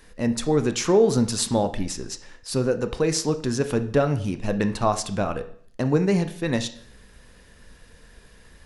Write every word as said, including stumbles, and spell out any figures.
and tore the trolls into small pieces, so that the place looked as if a dung heap had been tossed about it. And when they had finished,